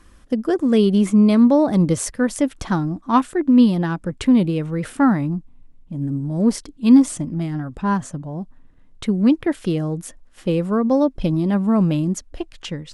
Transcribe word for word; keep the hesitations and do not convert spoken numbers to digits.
The good lady's nimble and discursive tongue offered me an opportunity of referring, in the most innocent manner possible, to Winterfield's favorable opinion of Romayne's pictures.